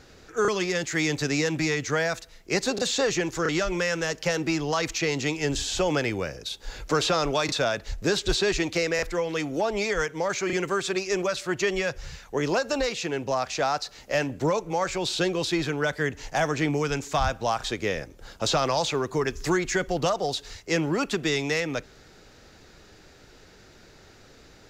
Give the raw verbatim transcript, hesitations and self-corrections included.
Early entry into the N B A draft, it's a decision for a young man that can be life-changing in so many ways. For Hassan Whiteside, this decision came after only one year at Marshall University in West Virginia, where he led the nation in block shots and broke Marshall's single-season record, averaging more than five blocks a game. Hassan also recorded three triple-doubles en route to being named the